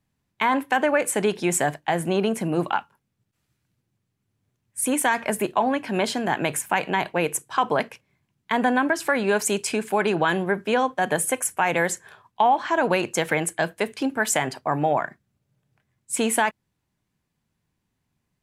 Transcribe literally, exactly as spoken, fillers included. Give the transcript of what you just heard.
and featherweight Sadiq Yusuff as needing to move up. C S A C is the only commission that makes fight night weights public, and the numbers for U F C two forty-one revealed that the six fighters all had a weight difference of fifteen percent or more. C S A C